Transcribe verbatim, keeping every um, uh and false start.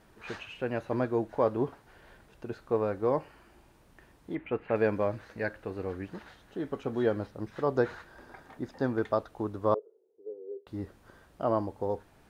przeczyszczenia samego układu wtryskowego i przedstawiam Wam, jak to zrobić. Czyli potrzebujemy sam środek i w tym wypadku dwa wężyki, a mam około